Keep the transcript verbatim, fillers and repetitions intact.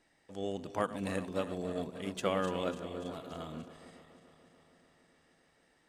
level, department head level, H R level, um,